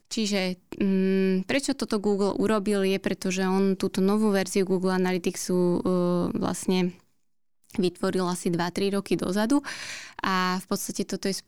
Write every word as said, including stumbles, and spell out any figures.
Čiže um, prečo toto Google urobil je, pretože on túto novú verziu Google Analyticsu uh, vlastne vytvoril asi dva tri roky dozadu a v podstate toto je